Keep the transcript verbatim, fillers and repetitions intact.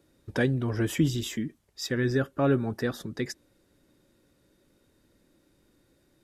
Montagne dont je suis issu, ces réserves parlementaires sont extrêmement